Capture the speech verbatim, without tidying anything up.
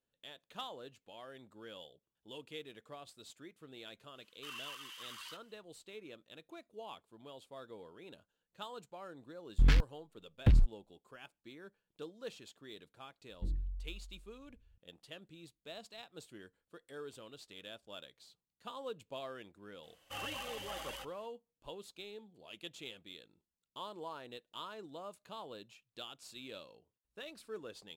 at College Bar and Grill. Located across the street from the iconic A Mountain and Sun Devil Stadium and a quick walk from Wells Fargo Arena, College Bar and Grill is your home for the best local craft beer, delicious creative cocktails, tasty food, and Tempe's best atmosphere for Arizona State athletics. College Bar and Grill. Pre-game like a pro, post-game like a champion. Online at i love college dot co. Thanks for listening.